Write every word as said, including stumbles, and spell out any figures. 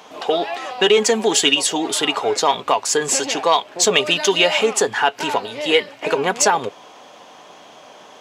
通。苗栗政府水利處水利科長郭新思就講，說明會逐一去整合地方意見，係講入閘門。